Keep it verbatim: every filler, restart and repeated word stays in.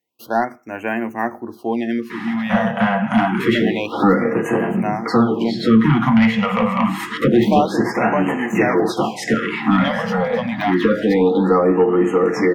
vraagt naar zijn of haar goede voornemen voor het nieuwe jaar. Uh, uh, visually, correct. So, so kind of a combination of, of, of additional system and yeah, we'll stop Sky. Right. Definitely invaluable resource here.